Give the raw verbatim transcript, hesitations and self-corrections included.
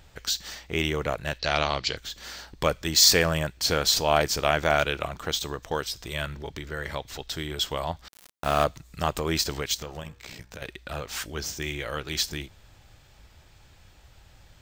A D O dot net data objects. But these salient uh, slides that I've added on Crystal reports at the end will be very helpful to you as well. Uh, not the least of which the link that uh, with the, or at least the